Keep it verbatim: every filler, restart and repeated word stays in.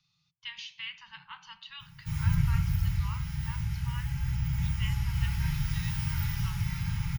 Der spätere Atatürk arbeitete dort erstmals, später im Süden Irans.